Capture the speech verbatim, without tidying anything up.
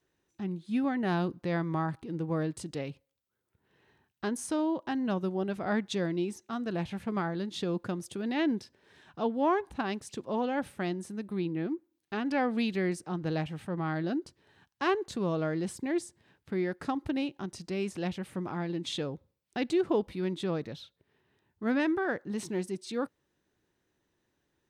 And you are now their mark in the world today. And so another one of our journeys on the Letter from Ireland show comes to an end. A warm thanks to all our friends in the green room and our readers on the Letter from Ireland, and to all our listeners for your company on today's Letter from Ireland show. I do hope you enjoyed it. Remember, listeners, it's your